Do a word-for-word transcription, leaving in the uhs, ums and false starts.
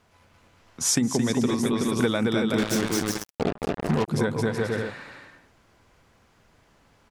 cinco metros, metros delante de la... O que sea, o sea, o sea.